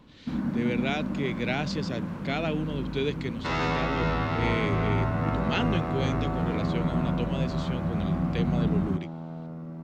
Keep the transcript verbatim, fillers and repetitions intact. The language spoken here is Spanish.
De verdad que gracias a cada uno de ustedes que nos han estado eh, eh, tomando en cuenta con relación a una toma de decisión con el tema de los lubricos.